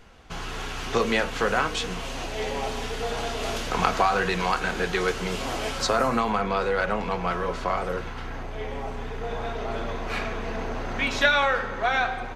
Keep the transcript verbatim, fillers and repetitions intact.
put me up for adoption. My father didn't want nothing to do with me. So I don't know my mother. I don't know my real father. Be showered, right up.